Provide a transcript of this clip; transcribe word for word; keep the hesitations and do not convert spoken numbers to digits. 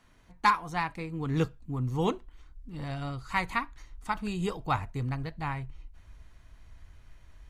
tạo ra cái nguồn lực, nguồn vốn, khai thác, phát huy hiệu quả tiềm năng đất đai